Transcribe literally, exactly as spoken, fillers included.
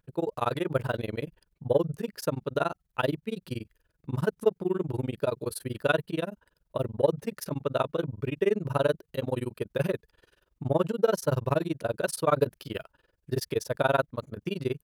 को आगे बढ़ाने में बौद्धिक संपदा आईपी की महत्वपूर्ण भूमिका को स्वीकार किया और बौद्धिक संपदा पर ब्रिटेन भारत एमओयू के तहत मौजूदा सहभागिता का स्वागत किया, जिसके सकारात्मक नतीजे